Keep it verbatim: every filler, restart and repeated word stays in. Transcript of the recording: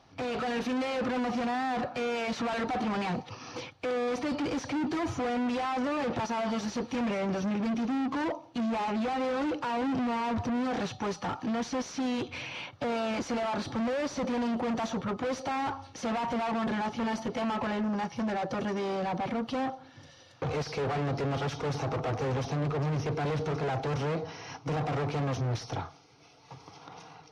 eh, con el fin de promocionar eh, su valor patrimonial. Eh, este escrito fue enviado el pasado dos de septiembre del dos mil veinticinco y a día de hoy aún no ha obtenido respuesta. No sé si eh, se le va a responder, se tiene en cuenta su propuesta, se va a hacer algo en relación a este tema con la iluminación de la torre de la parroquia. Es que igual no tenemos respuesta por parte de los técnicos municipales porque la torre de la parroquia no es nuestra.